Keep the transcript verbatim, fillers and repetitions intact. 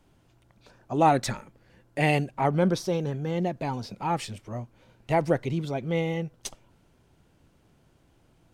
A lot of time. And I remember saying to him, man, that Balancing Options, bro, that record, he was like, man,